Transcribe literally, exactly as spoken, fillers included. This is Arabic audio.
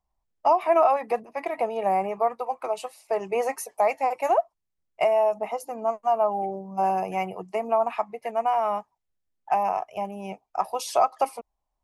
اه حلو قوي بجد، فكرة جميلة يعني. برضو ممكن اشوف البيزكس بتاعتها كده، آه، بحيث ان انا لو آه، يعني قدام لو انا حبيت ان انا آه، يعني اخش اكتر في